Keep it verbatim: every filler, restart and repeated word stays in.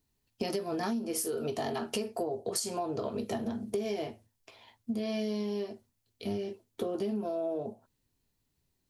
いやでもないんですみたいな、結構押し問答みたいなんで、で、えーっと、でも、